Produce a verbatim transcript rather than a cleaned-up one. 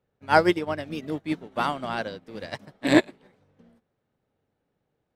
I really want to meet new people, but I don't know how to do that.